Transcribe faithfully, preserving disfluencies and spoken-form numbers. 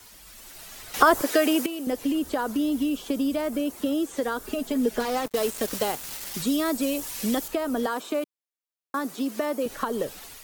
हथकड़ी दी नकली चाबियें गी शरीरै दे केईं सराखें च लुकाया जाई सकदा ऐ, जि'यां जे नक्कै मलाशय जां जीबै दे ख'ल्ल।